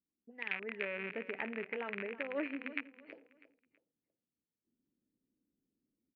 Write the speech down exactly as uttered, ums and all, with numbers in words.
Thế nào bây giờ người ta chỉ ăn được cái lòng đấy thôi.